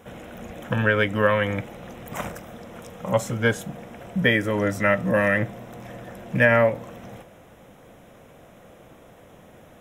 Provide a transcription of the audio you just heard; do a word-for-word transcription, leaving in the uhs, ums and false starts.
from really growing. Also, this basil is not growing. Now,